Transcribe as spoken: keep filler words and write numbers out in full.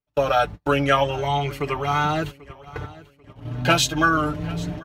Thought I'd bring y'all along for the ride. Customer